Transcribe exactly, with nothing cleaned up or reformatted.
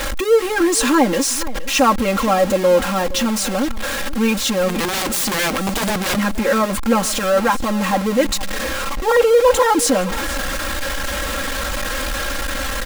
"Do you hear His Highness?" sharply inquired the Lord High Chancellor, reaching over to Lancelot and giving the unhappy Earl of Gloucester a rap on the head with it. "Why do you not answer?"